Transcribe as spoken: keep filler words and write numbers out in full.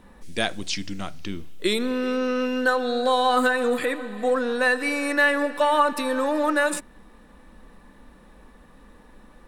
that which you do not do. إِنَّ اللَّهَ يُحِبُّ الَّذِينَ يُقَاتِلُونَ